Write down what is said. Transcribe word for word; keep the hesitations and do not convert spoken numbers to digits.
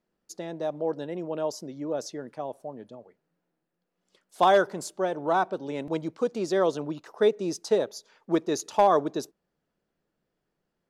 understand that more than anyone else in the U S here in California, don't we? Fire can spread rapidly, and when you put these arrows and we create these tips with this tar, with this